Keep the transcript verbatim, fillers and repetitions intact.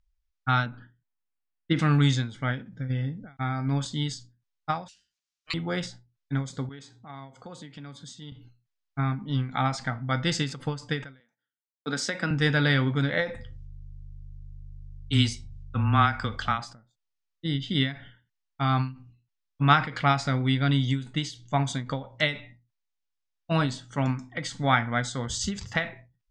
uh, different regions, right? The uh, northeast, south, midwest, and also the west. Uh, of course, you can also see um, in Alaska, but this is the first data layer. So the second data layer we're going to add is the marker cluster. See here, um, marker cluster, we're going to use this function called add points from X Y, right? So shift tab